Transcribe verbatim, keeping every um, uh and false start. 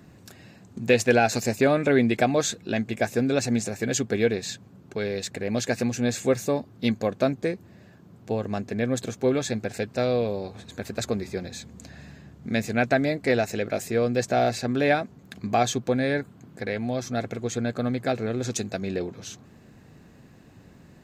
Desde la asociación reivindicamos la implicación de las administraciones superiores, pues creemos que hacemos un esfuerzo importante por mantener nuestros pueblos en perfecto, en perfectas condiciones. Mencionar también que la celebración de esta asamblea va a suponer, creemos, una repercusión económica alrededor de los ochenta mil euros.